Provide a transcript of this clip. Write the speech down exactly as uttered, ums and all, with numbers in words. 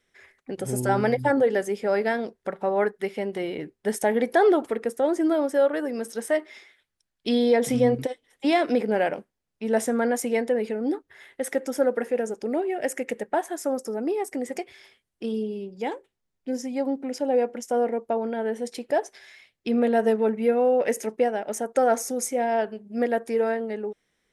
Entonces estaba Mm, manejando y les dije, oigan, por favor, dejen de, de estar gritando porque estaban haciendo demasiado ruido y me estresé. Y al mm, siguiente día me ignoraron. Y la semana siguiente me dijeron, no, es que tú solo prefieres a tu novio, es que ¿qué te pasa? Somos tus amigas, que ni sé qué. Y ya, entonces yo incluso le había prestado ropa a una de esas chicas y me la devolvió estropeada, o sea, toda sucia, me la tiró en el lugar.